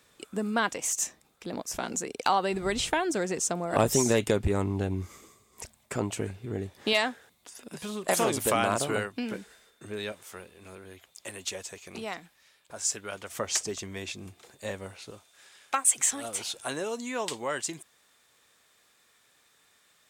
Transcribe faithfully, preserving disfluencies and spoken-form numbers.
the maddest Guillemots fans? Are they the British fans, or is it somewhere else? I think they go beyond um, country, really. Yeah. Everyone's a bit fans mad, were mm. really up for it, you know, they're really energetic, and yeah. as I said, we had their first stage invasion ever, so that's exciting. That was, and they all knew all the words. Even